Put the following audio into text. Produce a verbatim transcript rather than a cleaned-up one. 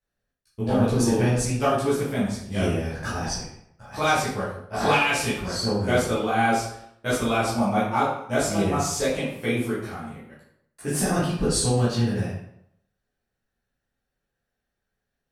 Dark Twisted Fantasy. Dark Twisted Fantasy. Yeah, yeah classic. Classic record. Classic record. So that's the last. That's the last one. Like I, that's like yeah. my second favorite Kanye record. It sounds like he put so much into that.